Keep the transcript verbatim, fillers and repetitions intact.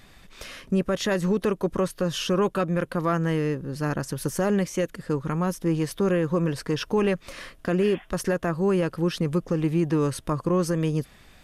Не пачаць гутарку проста шырока абмеркаванай зараз і ў сацыяльных сетках, і ў грамадстве гісторыі гомельскай школе, калі пасля таго, як вучні выклалі відэо з пагрозамі